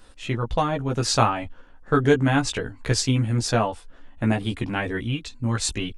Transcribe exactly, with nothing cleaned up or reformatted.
She replied with a sigh, her good master, Cassim himself, and that he could neither eat nor speak.